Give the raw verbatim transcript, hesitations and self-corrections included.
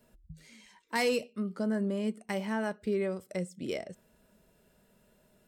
I'm gonna admit I had a period of S B S.